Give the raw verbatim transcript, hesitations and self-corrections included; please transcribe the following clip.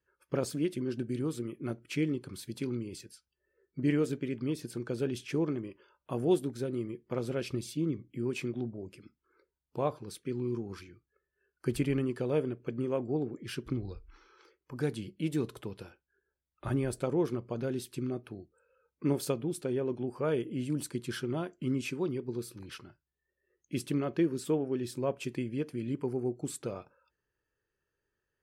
В просвете между березами над пчельником светил месяц. Березы перед месяцем казались черными, а воздух за ними прозрачно-синим и очень глубоким. Пахло спелой рожью. Катерина Николаевна подняла голову и шепнула: «Погоди, идет кто-то». Они осторожно подались в темноту, но в саду стояла глухая июльская тишина, и ничего не было слышно. Из темноты высовывались лапчатые ветви липового куста,